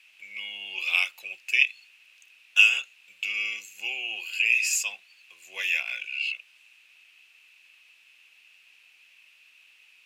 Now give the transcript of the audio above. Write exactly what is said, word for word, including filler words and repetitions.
nous raconter un de vos récents voyages.